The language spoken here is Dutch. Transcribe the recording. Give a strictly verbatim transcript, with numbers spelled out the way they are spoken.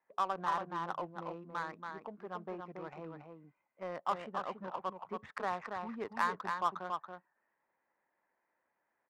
alle nare ook mee, maar, maar je komt er dan beter doorheen. doorheen. Uh, als je dan uh, als ook je nog wat, wat tips krijgt hoe je het aan kunt pakken, pakken